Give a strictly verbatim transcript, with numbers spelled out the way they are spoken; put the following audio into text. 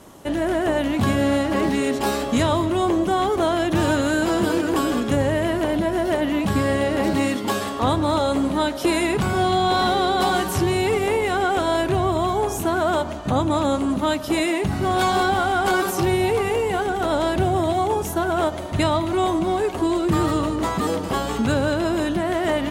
Gelir yavrum dağları deler gelir, aman hakikatli yar olsa, aman hakikatli yar olsa, yavrum uykuyu